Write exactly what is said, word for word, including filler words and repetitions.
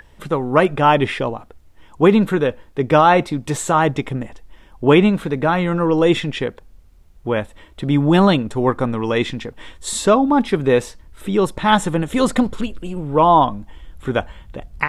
for the right guy to show up, waiting for the, the guy to decide to commit, waiting for the guy you're in a relationship with to be willing to work on the relationship. So much of this feels passive, and it feels completely wrong for the, the